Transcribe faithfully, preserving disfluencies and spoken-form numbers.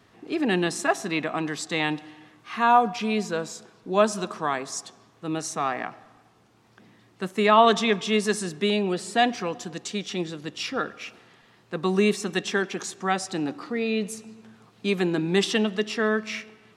even a necessity to understand how Jesus was the Christ, the Messiah. The theology of Jesus' being was central to the teachings of the church, the beliefs of the church expressed in the creeds, even the mission of the church,